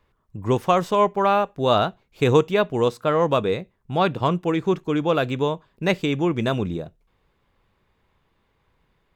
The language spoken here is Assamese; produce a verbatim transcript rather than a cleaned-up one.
গ্ৰ'ফাৰ্ছৰ পৰা পোৱা শেহতীয়া পুৰস্কাৰৰ বাবে মই ধন পৰিশোধ কৰিব লাগিব নে সেইবোৰ বিনামূলীয়া?